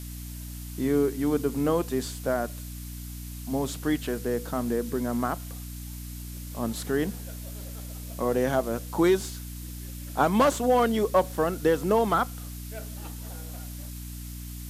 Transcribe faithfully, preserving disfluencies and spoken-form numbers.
You, you would have noticed that most preachers, they come, they bring a map on screen, or they have a quiz. I must warn you up front, there's no map.